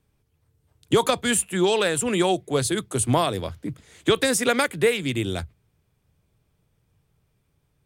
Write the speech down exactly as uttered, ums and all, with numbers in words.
joka pystyy olemaan sun joukkueessa ykkösmaalivahti. Joten sillä McDavidillä